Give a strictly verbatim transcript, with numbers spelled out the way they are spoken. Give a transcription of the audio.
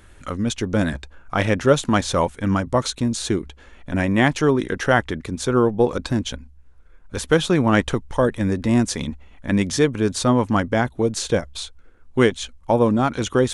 of Mister Bennet, I had dressed myself in my buckskin suit, and I naturally attracted considerable attention, especially when I took part in the dancing and exhibited some of my backwoods steps, which, although not as graceful